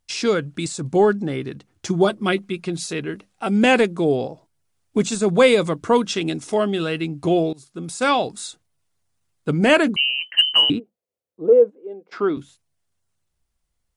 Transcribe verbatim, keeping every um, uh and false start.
should be subordinated to what might be considered a meta-goal, which is a way of approaching and formulating goals themselves. The meta-goals live in truth.